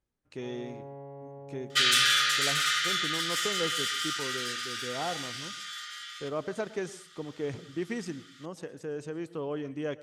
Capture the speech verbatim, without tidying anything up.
que, que, que, que la gente no, no tenga este tipo de, de, de armas, ¿no? Pero a pesar que es como que difícil, ¿no? Se, se, se ha visto hoy en día